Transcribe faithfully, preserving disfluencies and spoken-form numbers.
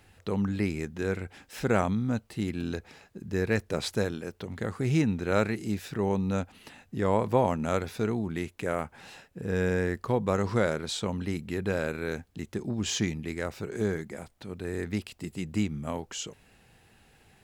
De leder fram till det rätta stället. De kanske hindrar ifrån, ja, varnar för olika eh, kobbar och skär som ligger där eh, lite osynliga för ögat. Och det är viktigt i dimma också.